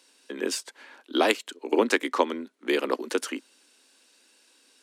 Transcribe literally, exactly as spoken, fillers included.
ist. Leicht runtergekommen wäre noch untertrieben.